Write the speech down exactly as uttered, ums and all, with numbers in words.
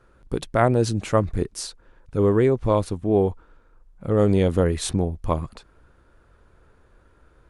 But banners and trumpets, though a real part of war, are only a very small part.